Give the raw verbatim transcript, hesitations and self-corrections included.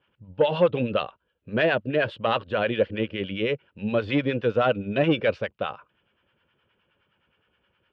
بہت عمدہ! میں اپنے اسباق جاری رکھنے کے لیے مزید انتظار نہیں کر سکتا۔